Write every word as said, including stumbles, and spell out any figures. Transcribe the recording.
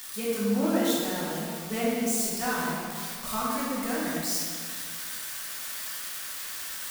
Yet the Moorish valley, readiness to die, conquered the gunners.